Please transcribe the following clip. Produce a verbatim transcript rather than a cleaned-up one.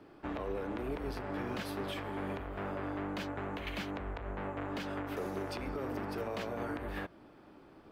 All I need is a pencil tree from the deep of the dark.